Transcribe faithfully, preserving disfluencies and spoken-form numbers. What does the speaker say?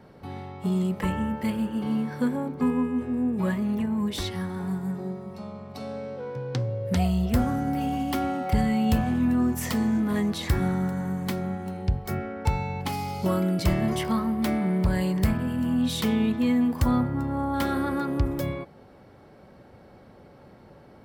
一杯杯喝不完忧伤，没有你的夜如此漫长，望着窗外泪湿眼眶。